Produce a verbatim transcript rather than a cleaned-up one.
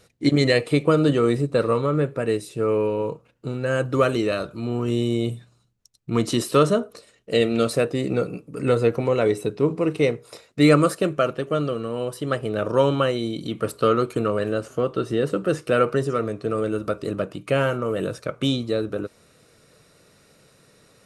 Y mira que cuando yo visité Roma me pareció una dualidad muy, muy chistosa. Eh, no sé a ti, no, no sé cómo la viste tú, porque digamos que en parte cuando uno se imagina Roma y, y pues todo lo que uno ve en las fotos y eso, pues claro, principalmente uno ve los, Vati- el Vaticano, ve las capillas, ve los